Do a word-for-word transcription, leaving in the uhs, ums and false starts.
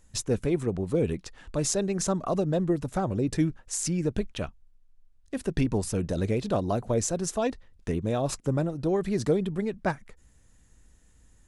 their favourable verdict by sending some other member of the family to see the picture. If the people so delegated are likewise satisfied, they may ask the man at the door if he is going to bring it back.